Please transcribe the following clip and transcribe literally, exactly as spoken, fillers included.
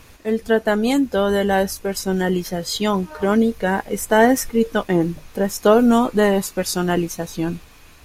El tratamiento de la despersonalización crónica está descrito en "Trastorno de despersonalización".